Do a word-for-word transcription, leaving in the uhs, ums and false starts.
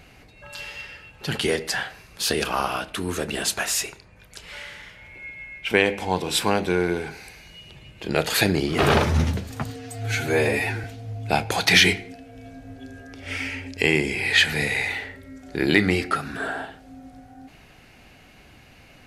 T'inquiète, ça ira, tout va bien se passer. Je vais prendre soin de... de notre famille. Je vais la protéger. Et je vais l'aimer comme...